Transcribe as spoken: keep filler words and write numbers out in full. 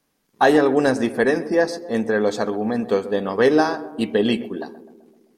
Hay algunas diferencias entre los argumentos de novela y película.